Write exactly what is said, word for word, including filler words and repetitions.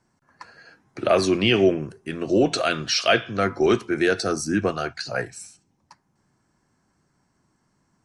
Blasonierung: In Rot ein schreitender, goldbewehrter silberner Greif.